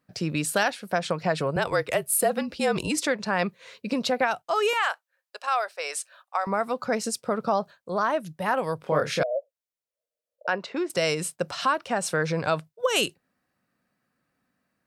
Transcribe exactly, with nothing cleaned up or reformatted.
TV slash Professional Casual Network at seven p.m. Eastern Time, you can check out, oh yeah, The Power Phase, our Marvel Crisis Protocol live battle report show. On Tuesdays, the podcast version of Wait,